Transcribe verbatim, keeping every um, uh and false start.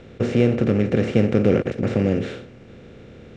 doscientos, dos mil trescientos dólares más o menos.